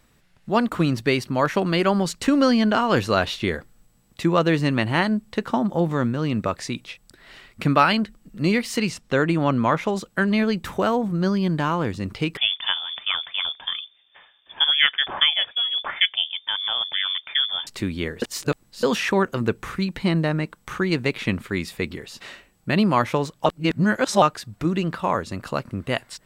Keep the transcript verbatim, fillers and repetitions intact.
One Queens-based marshal made almost two million dollars last year. Two others in Manhattan took home over a million bucks each. Combined, New York City's thirty-one marshals earned nearly twelve million dollars in take. Two years, still short of the pre-pandemic, pre-eviction freeze figures. Many marshals are bucks booting cars and collecting debts.